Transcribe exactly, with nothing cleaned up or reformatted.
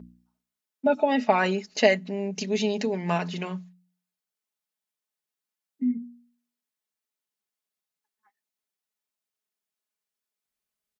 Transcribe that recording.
Ma come fai? Cioè, mh, ti cucini tu, immagino. Mm.